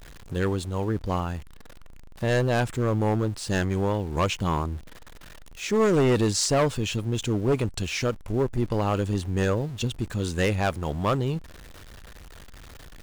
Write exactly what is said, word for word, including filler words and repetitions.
There was no reply, and after a moment Samuel rushed on. "Surely it is selfish of Mister Wigant to shut poor people out of his mill just because they have no money."